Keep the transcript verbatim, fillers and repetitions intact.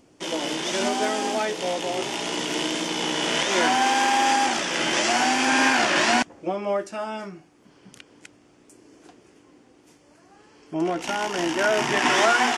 Come on, get up there on the light bulb on. Here. One more time. One more time and go. Get the light.